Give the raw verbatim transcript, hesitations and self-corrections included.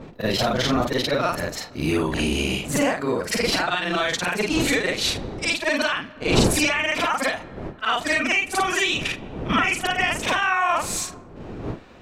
Ich habe schon auf dich gewartet, Yugi. Sehr gut, ich habe eine neue Strategie für dich. Ich bin dran. Ich ziehe eine Karte. Auf dem Weg zum Sieg. Meister des Chaos.